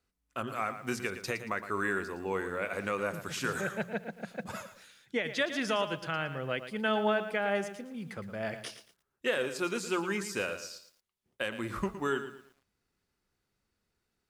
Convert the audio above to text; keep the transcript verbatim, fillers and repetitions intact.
I'm, I'm, this is going to take my career as a lawyer. I, I know that for sure. Yeah, judges all the time are like, you know what, guys, can we come back? Yeah, so this is a recess, and we, we're